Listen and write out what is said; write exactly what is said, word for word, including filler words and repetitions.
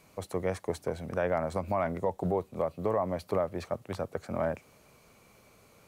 ostukeskustes, mida iganes, noh, ma olengi kokku puutunud, vaatan, turvamees tuleb, viskat, visatakse no veel.